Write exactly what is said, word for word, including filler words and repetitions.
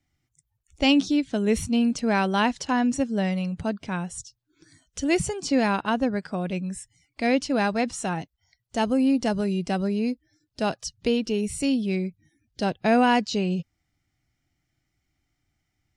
Thank you for listening to our Lifetimes of Learning podcast. To listen to our other recordings, go to our website w w w dot b d c u dot org.